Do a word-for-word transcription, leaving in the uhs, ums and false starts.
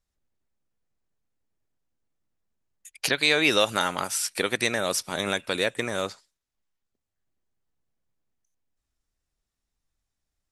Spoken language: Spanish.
Creo que yo vi dos nada más. Creo que tiene dos. En la actualidad tiene dos.